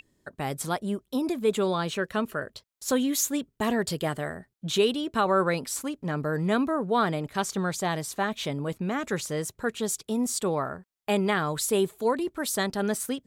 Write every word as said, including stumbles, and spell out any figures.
Beds let you individualize your comfort, so you sleep better together. J D Power ranks Sleep Number number one in customer satisfaction with mattresses purchased in-store. And now save forty percent on the Sleep